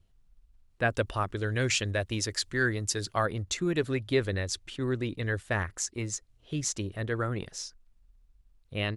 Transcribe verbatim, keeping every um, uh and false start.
that the popular notion that these experiences are intuitively given as purely inner facts is hasty and erroneous. And